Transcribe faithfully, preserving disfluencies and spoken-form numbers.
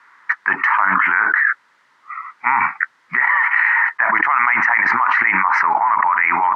the toned look. Mm. That we're trying to maintain as much lean muscle on a body while